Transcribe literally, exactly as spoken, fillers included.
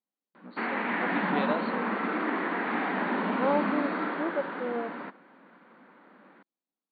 No sé si quisieras. No, sí, sí, porque